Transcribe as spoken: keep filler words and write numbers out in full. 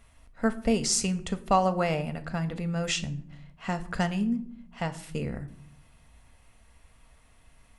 Her face seemed to fall away in a kind of emotion, half cunning, half fear.